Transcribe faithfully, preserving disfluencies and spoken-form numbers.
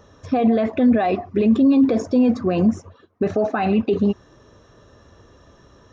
head left and right, blinking and testing its wings before finally taking